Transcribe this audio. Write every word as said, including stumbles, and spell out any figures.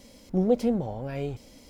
มึงไม่ใช่หมอไง